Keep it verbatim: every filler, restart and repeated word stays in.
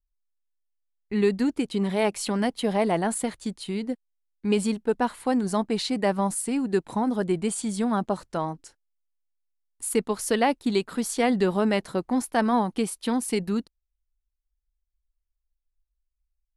Le doute est une réaction naturelle à l'incertitude, mais il peut parfois nous empêcher d'avancer ou de prendre des décisions importantes. C'est pour cela qu'il est crucial de remettre constamment en question ces doutes